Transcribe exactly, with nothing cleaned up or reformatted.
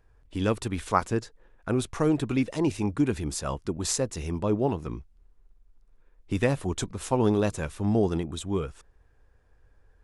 He loved to be flattered, and was prone to believe anything good of himself that was said to him by one of them. He therefore took the following letter for more than it was worth.